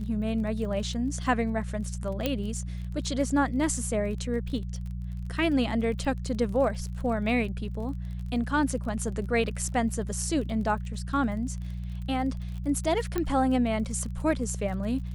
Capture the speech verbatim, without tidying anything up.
humane regulations having reference to the ladies, which it is not necessary to repeat, kindly undertook to divorce poor married people, in consequence of the great expense of a suit in Doctors' Commons, and, instead of compelling a man to support his family,